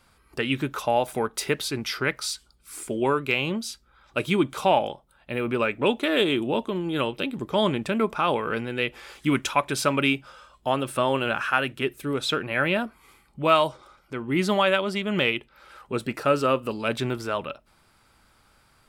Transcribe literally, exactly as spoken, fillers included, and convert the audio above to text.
that you could call for tips and tricks for games. Like you would call and it would be like, okay, welcome, you know, thank you for calling Nintendo Power. And then they, you would talk to somebody on the phone about how to get through a certain area. Well, the reason why that was even made was because of The Legend of Zelda.